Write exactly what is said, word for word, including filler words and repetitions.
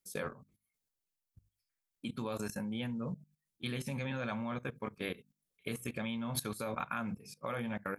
cerro. Y tú vas descendiendo y le dicen camino de la muerte porque este camino se usaba antes. Ahora hay una carretera